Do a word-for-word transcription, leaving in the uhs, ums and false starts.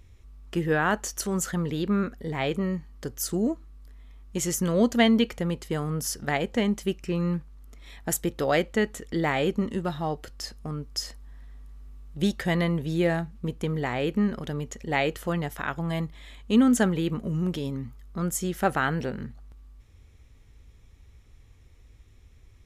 Gehört zu unserem Leben Leiden dazu? Ist es notwendig, damit wir uns weiterentwickeln? Was bedeutet Leiden überhaupt und wie können wir mit dem Leiden oder mit leidvollen Erfahrungen in unserem Leben umgehen und sie verwandeln?